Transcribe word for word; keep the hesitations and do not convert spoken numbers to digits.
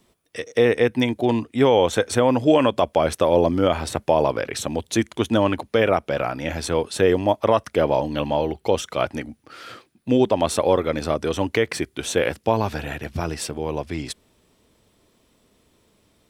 et, et niin kun, joo, se, se on huonotapaista olla myöhässä palaverissa, mutta sitten kun ne on niin kun peräperää, niin eihän se, ole, se ei ole ratkeava ongelma ollut koskaan, että niin muutamassa organisaatiossa on keksitty se, että palavereiden välissä voi olla viisi.